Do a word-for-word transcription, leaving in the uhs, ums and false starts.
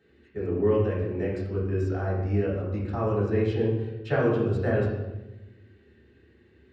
In the world that connects with this idea of decolonization, challenging the status